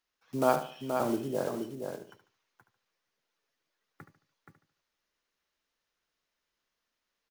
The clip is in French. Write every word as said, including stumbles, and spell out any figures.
Marche dans le village. Dans le village.